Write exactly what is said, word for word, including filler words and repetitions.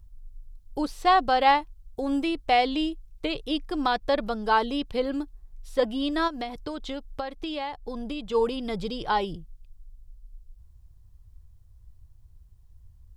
उस्सै ब'रै उं'दी पैह्ली ते इकमात्तर बंगाली फिल्म सगीना महतो च परतियै उं'दी जोड़ी नजरी आई।